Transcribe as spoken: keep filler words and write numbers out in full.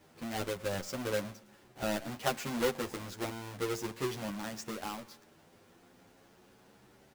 coming out of uh, Sunderland, uh, and capturing local things when there was the occasional nice day out.